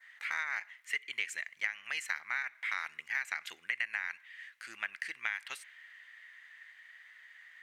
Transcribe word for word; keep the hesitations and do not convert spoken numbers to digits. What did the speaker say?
ถ้า Set Index เนี่ยยังไม่สามารถผ่านหนึ่งพันห้าร้อยสามสิบได้นานๆคือมันขึ้นมาทด